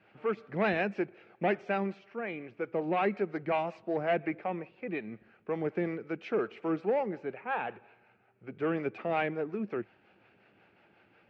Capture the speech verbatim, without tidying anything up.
At first glance, it might sound strange that the light of the gospel had become hidden from within the church for as long as it had during the time that Luther.